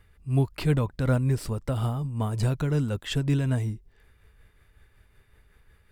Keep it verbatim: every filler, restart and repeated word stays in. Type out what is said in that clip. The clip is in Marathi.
मुख्य डॉक्टरांनी स्वतः माझ्याकडं लक्ष दिलं नाही.